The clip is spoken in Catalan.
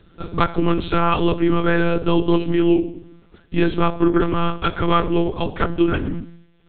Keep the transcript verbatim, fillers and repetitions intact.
va començar la primavera del dos mil u i es va programar acabar-lo al cap d'un any.